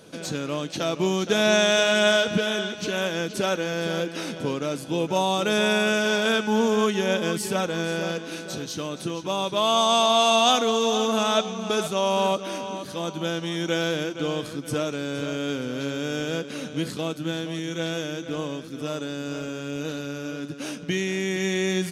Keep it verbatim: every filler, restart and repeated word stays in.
چرا کبوده پلکترت پر از غبار موی سرت، چشاتو بابا رو هم بذار، میخواد بمیره دختره، میخواد بمیره دخترت.